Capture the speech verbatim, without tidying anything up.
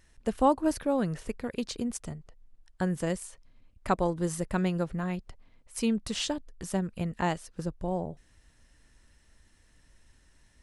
The fog was growing thicker each instant, and this, coupled with the coming of night, seemed to shut them in as with a pall.